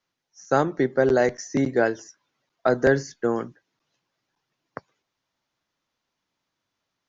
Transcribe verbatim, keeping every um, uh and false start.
Some people like seagulls, others don't.